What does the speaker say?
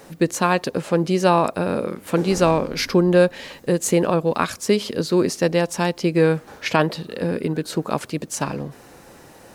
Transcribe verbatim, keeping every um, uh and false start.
bezahlt von dieser, von dieser Stunde zehn Euro achtzig. So ist der derzeitige Stand in Bezug auf die Bezahlung.